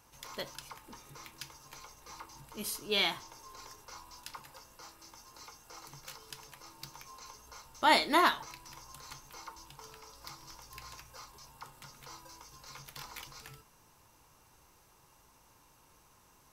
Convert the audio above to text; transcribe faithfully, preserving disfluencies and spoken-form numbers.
That it's yeah. Buy it now.